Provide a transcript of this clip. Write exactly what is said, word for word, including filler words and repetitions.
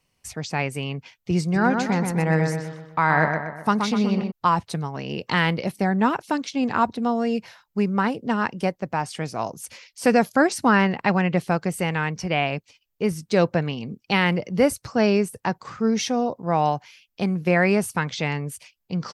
exercising, these neurotransmitters, neurotransmitters are functioning, functioning optimally. And if they're not functioning optimally, we might not get the best results. So the first one I wanted to focus in on today is dopamine. And this plays a crucial role in various functions, including